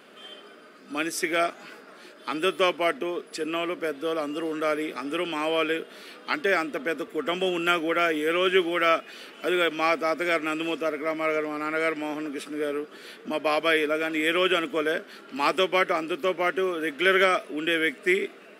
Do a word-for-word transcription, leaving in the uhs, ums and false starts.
మనిషిగా అందరితో పాటు చిన్నోళ్ళు పెద్దోళ్ళు అందరూ ఉండాలి, అందరూ మావాలి అంటే అంత పెద్ద కుటుంబం ఉన్నా కూడా ఏ రోజు కూడా అది మా తాతగారు నందమూరి తారక రామారావు గారు, మా నాన్నగారు మోహన్ కృష్ణ గారు, మా బాబాయ్ ఇలాగని ఏ రోజు అనుకోలే. మాతో పాటు అందరితో పాటు రెగ్యులర్గా ఉండే వ్యక్తి